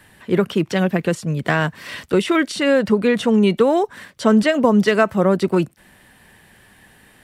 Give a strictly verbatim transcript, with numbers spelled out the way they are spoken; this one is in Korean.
이렇게 입장을 밝혔습니다. 또 숄츠 독일 총리도 전쟁 범죄가 벌어지고 있다.